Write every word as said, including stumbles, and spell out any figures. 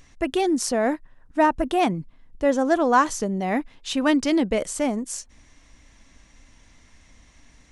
Begin, sir. Rap again. There's a little lass in there. She went in a bit since.